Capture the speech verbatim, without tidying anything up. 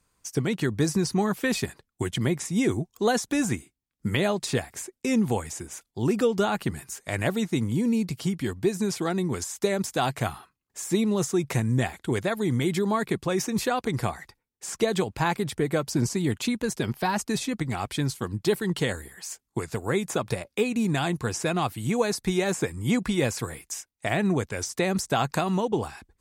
to make your business more efficient, which makes you less busy. Mail checks, invoices, legal documents, and everything you need to keep your business running with Stamps dot com. Seamlessly connect with every major marketplace and shopping cart. Schedule package pickups and see your cheapest and fastest shipping options from different carriers, with rates up to eighty-nine percent off U S P S and U P S rates. And with the Stamps dot com mobile app,